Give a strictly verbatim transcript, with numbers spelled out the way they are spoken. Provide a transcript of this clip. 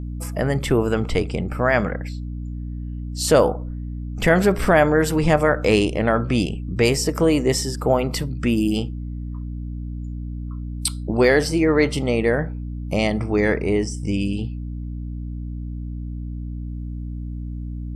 and then two of them take in parameters. So, in terms of parameters, we have our A and our B. Basically, this is going to be where's the originator and where is the